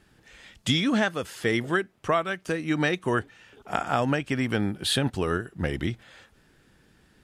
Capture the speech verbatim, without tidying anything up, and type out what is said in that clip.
Do you have a favorite product that you make? Or I'll make it even simpler, maybe.